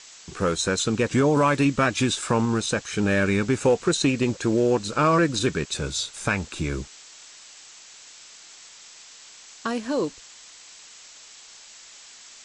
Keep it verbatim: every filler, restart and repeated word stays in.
Process and get your I D badges from reception area before proceeding towards our exhibitors. Thank you. I hope